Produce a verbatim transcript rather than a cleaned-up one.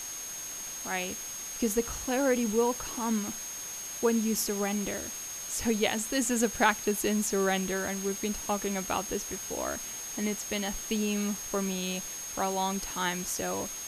right? Because the clarity will come when you surrender. So yes, this is a practice in surrender, and we've been talking about this before, and it's been a theme for me for a long time. So